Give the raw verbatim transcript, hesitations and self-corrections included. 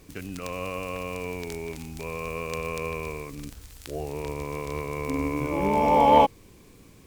The number one.